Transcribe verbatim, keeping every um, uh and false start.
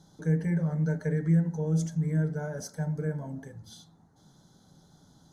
Located on the Caribbean coast near the Escambray Mountains.